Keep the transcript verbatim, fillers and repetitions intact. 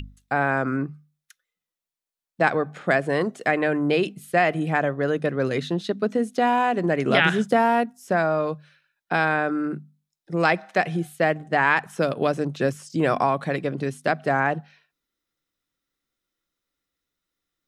um, that were present. I know Nate said he had a really good relationship with his dad and that he loves yeah. his dad. So um, liked that he said that. So it wasn't just, you know, all credit given to his stepdad.